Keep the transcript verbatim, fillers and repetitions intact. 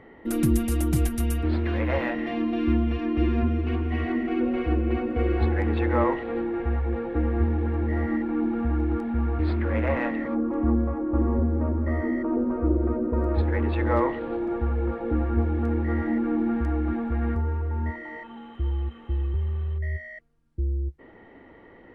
Straight ahead. Straight as you go. Straight ahead. Straight as you go.